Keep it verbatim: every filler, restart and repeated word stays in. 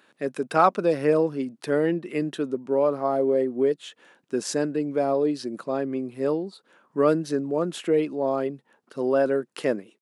At the top of the hill, he turned into the broad highway which, descending valleys and climbing hills, runs in one straight line to Letterkenny.